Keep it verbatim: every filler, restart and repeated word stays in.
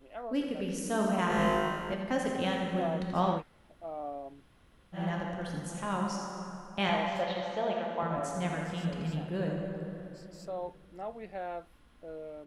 We could be so happy if Cousin Ann wouldn't always um, another person's house, and such a silly performance never came to any good. So now we have uh,